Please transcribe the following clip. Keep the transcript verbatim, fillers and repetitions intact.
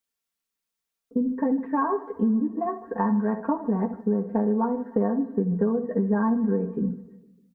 In contrast, IndiePlex and Retroflex will televise films with those assigned ratings.